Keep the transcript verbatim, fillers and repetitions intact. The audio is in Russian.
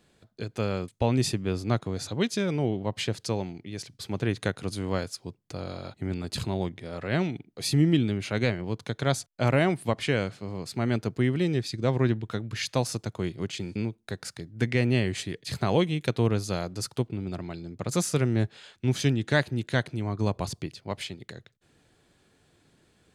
Это вполне себе знаковое событие. Ну, вообще, в целом, если посмотреть, как развивается вот а, именно технология ар эм, семимильными шагами. Вот как раз ар эм вообще с момента появления всегда вроде бы как бы считался такой очень, ну, как сказать, догоняющей технологией, которая за десктопными нормальными процессорами, ну, все никак, никак не могла поспеть. Вообще никак.